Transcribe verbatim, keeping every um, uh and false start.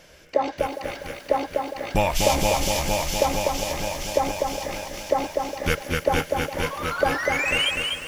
Boss.